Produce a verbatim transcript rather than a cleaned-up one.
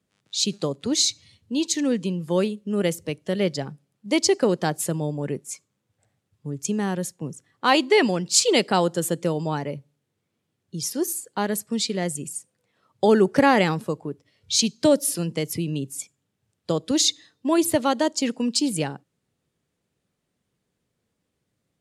Și totuși, niciunul din voi nu respectă legea. De ce căutați să mă omorâți?" Mulțimea a răspuns: Ai demon, cine caută să te omoare?" Iisus a răspuns și le-a zis: O lucrare am făcut și toți sunteți uimiți. Totuși, Moise v-a dat circumcizia.